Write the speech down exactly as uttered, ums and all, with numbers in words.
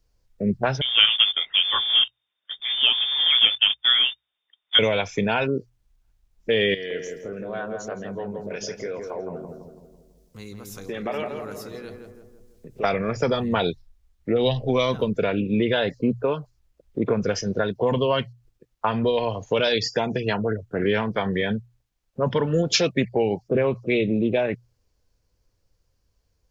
en casa, pero a la final eh, terminó ganando Flamengo, me parece que dos a uno. Y pasa que Sin con los equipos embargo, brasileños. claro, no está tan mal. Luego han jugado No. contra Liga de Quito y contra Central Córdoba, ambos fuera de distantes y ambos los perdieron también. No por mucho, tipo, creo que Liga de